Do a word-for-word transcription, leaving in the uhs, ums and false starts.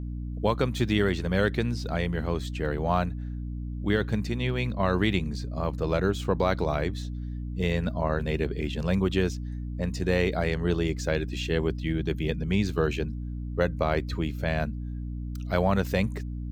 Welcome to Dear Asian Americans. I am your host, Jerry Won. We are continuing our readings of the Letters for Black Lives in our native Asian languages, and today I am really excited to share with you the Vietnamese version read by Thuy Phan. I want to thank